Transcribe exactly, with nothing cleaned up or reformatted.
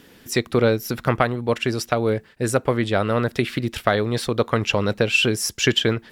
które w kampanii wyborczej zostały zapowiedziane. One w tej chwili trwają, nie są dokończone też z przyczyn